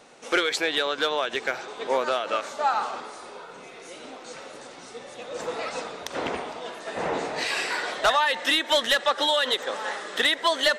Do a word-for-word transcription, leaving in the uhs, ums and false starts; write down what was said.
Привычное дело для Владика. О, да, да. Давай, трипл для поклонников. Трипл для